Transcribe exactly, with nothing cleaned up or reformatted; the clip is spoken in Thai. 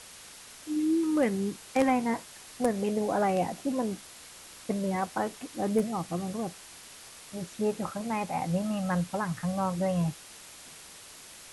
อืมเหมือนอะไรนะเหมือนเมนูอะไรอะที่มันเป็นเนื้อปะแล้วดึงออกแล้วมันก็แบบมีชีสอยู่ข้างในแต่อันนี้มีมันฝรั่งข้างนอกด้วยไง